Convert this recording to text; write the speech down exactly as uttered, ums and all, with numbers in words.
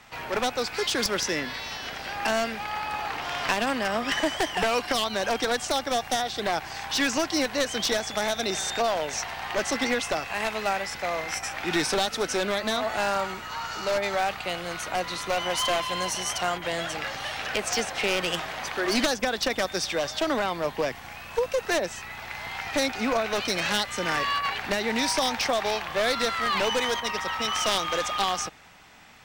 What about those pictures we're seeing? Um, I don't know. No comment. Okay, let's talk about fashion now. She was looking at this and she asked if I have any skulls. Let's look at your stuff. I have a lot of skulls. You do? So that's what's in right now? Um, Lori Rodkin, and I just love her stuff, and this is Tom Benz, and it's just pretty. It's pretty. You guys got to check out this dress. Turn around real quick. Look at this. Pink, you are looking hot tonight. Now, your new song, Trouble, very different. Nobody would think it's a Pink song, but it's awesome.